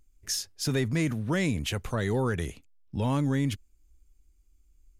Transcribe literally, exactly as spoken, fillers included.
So they've made range a priority. Long range